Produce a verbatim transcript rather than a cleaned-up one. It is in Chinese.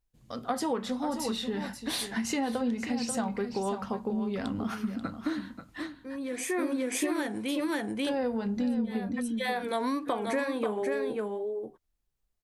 而且我之后其实现在都已经开始想回国考公务员了。嗯，也是也是稳定挺稳定，对稳定稳定，而且能保证有有